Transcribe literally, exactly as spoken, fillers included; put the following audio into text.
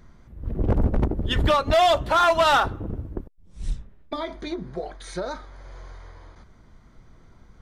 You've got no power! Might be what, sir?